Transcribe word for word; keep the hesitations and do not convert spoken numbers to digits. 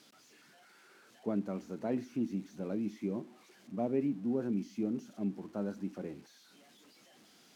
Quant als detalls físics de l'edició, va haver-hi dues emissions amb portades diferents.